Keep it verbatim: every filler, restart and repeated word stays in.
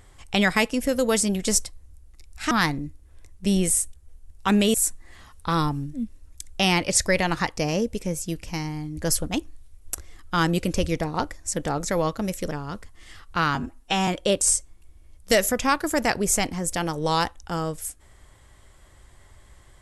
and you're hiking through the woods and you just have on these amazing, um, mm. and it's great on a hot day because you can go swimming. Um, you can take your dog. So dogs are welcome if you like a dog. Um, and it's, the photographer that we sent has done a lot of